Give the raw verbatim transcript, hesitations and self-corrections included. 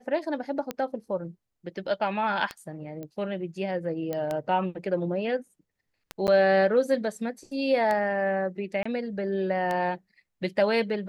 الفراخ انا بحب احطها في الفرن، بتبقى طعمها احسن، يعني الفرن بيديها زي آه، طعم كده مميز. والرز البسمتي آه، بيتعمل بال آه، بالتوابل